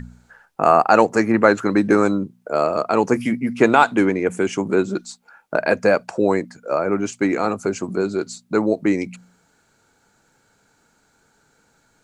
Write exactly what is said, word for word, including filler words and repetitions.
Uh, I don't think anybody's going to be doing, uh, I don't think you, you cannot do any official visits uh, at that point. Uh, it'll just be unofficial visits. There won't be any